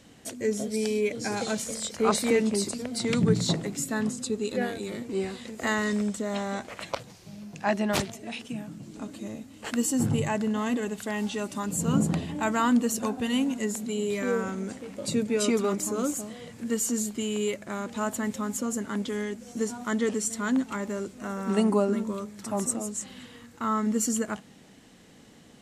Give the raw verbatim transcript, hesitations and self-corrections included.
Is the uh, eustachian tube, which extends to the inner ear. Yeah. And uh, adenoid. Okay. This is the adenoid or the pharyngeal tonsils. Around this opening is the um, tubular tonsils. Tonsil. This is the uh, palatine tonsils, and under this under this tongue are the uh, lingual, lingual tonsils. tonsils. Um, this is the